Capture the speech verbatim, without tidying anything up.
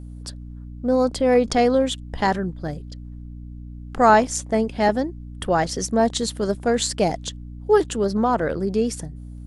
Military Tailor's Pattern Plate. Price, thank heaven, twice as much as for the first sketch, which was moderately decent.